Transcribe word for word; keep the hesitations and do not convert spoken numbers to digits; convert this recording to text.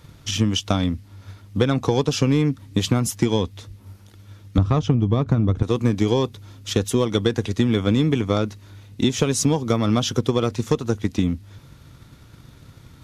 שישים ושתיים. בין המקורות השונים ישנן סתירות. מאחר שמדובר כאן בהקלטות נדירות שיצאו על גבי תקליטים לבנים בלבד, אי אפשר לסמוך גם על מה שכתוב על עטיפות התקליטים.